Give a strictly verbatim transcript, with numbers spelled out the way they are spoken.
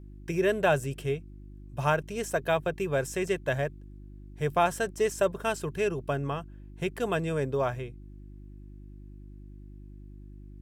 तीरंदाज़ी खे भारतीय सक़ाफ़ती वरिसे जे तहत हिफ़ाज़त जे सभ खां सुठे रूपनि मां हिकु मञियो वेंदो आहे।